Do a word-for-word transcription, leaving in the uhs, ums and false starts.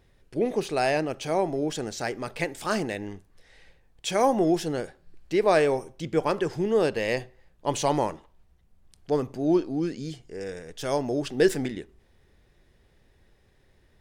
brunkulslejren og tørvemoserne sig markant fra hinanden. Tørvemoserne, det var jo de berømte hundrede dage om sommeren, hvor man boede ude i øh, tørvemosen med familie.